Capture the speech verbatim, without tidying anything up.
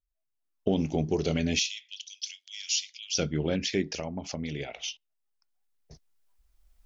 Un comportament així pot contribuir a cicles de violència i trauma familiars.